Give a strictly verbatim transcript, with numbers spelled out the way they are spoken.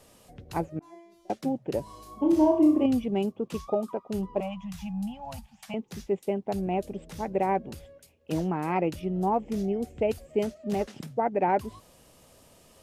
às margens da Dutra, um novo empreendimento que conta com um prédio de mil oitocentos e sessenta metros quadrados, em uma área de nove mil e setecentos metros quadrados,